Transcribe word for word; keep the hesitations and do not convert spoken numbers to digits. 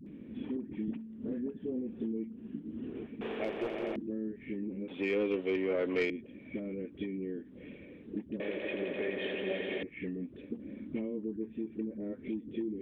I just wanted to make a version of the other video I made found out in your bass instrument. However, this is going to actually tune it.